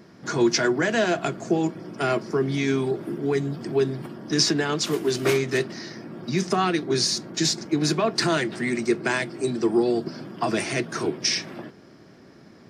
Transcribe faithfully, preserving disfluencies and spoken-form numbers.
Coach, I read a, a quote uh, from you when when this announcement was made that you thought it was just, it was about time for you to get back into the role of a head coach.